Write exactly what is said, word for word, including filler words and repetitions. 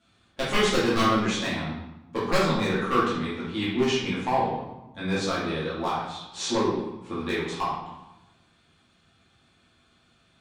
At first I did not understand, but presently it occurred to me that he wished me to follow him, and this I did at last, slowly, for the day was hot.